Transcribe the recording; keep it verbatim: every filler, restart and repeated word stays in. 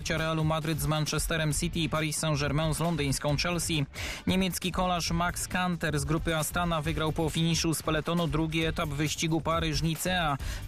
Realu Madryt z Manchesterem City i Paris Saint-Germain z londyńską Chelsea. Niemiecki kolarz Max Kanter z grupy Astana wygrał po finiszu z peletonu drugi etap wyścigu Paryż-Nicea.